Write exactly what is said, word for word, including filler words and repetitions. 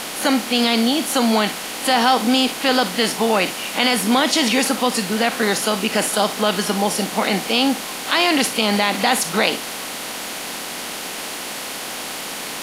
something. I need someone to help me fill up this void. And as much as you're supposed to do that for yourself because self-love is the most important thing, I understand that. That's great.